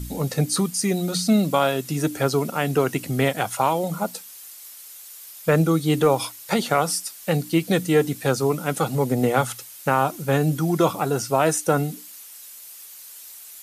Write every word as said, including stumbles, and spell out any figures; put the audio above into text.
und hinzuziehen müssen, weil diese Person eindeutig mehr Erfahrung hat. Wenn du jedoch Pech hast, entgegnet dir die Person einfach nur genervt: Na, wenn du doch alles weißt, dann